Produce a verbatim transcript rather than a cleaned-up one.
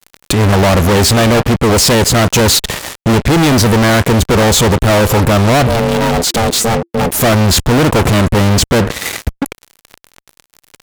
in a lot of ways. And I know people will say it's not just the opinions of Americans, but also the powerful gun lobby in the United States that funds political campaigns. But